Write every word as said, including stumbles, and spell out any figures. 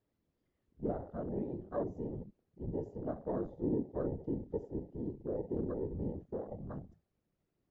Yeah, agree. Housing in the Singapore Zoo quarantine facility where they will remain for a month.